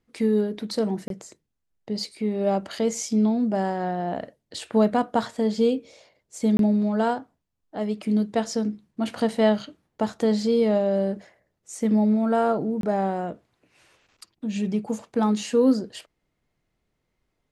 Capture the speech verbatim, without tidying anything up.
que toute seule en fait. Parce que après, sinon, bah, je pourrais pas partager ces moments-là avec une autre personne. Moi, je préfère partager euh, ces moments-là où bah, je découvre plein de choses.